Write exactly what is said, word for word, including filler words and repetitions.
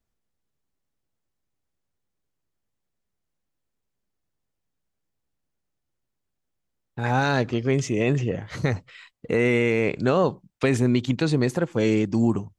Ah, qué coincidencia. Eh, no, pues en mi quinto semestre fue duro,